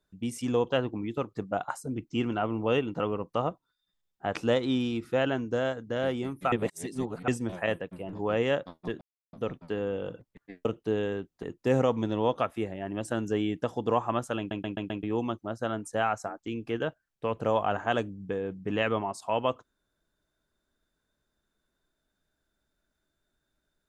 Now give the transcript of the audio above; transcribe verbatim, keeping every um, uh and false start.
البي سي اللي هو بتاعت الكمبيوتر بتبقى احسن بكتير من العاب الموبايل. انت لو جربتها هتلاقي فعلا ده ده ينفع يبقى ميكانيزم في حياتك، يعني هوايه تقدر ت- تقدر ت- ت- تهرب من الواقع فيها. يعني مثلا زي تاخد راحه مثلا يومك مثلا ساعه ساعتين كده، تقعد تروق على حالك ب- بلعبه مع اصحابك.